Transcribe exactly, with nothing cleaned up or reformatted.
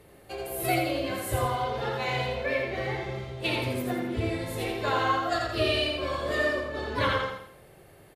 Singing a song of angry men, it is the music of the people who will not